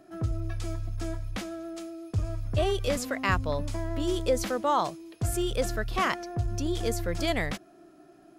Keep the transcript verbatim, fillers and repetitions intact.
A is for apple, B is for ball, C is for cat, D is for dinner.